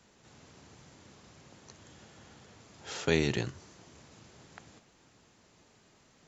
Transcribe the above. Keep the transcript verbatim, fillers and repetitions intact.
фейрин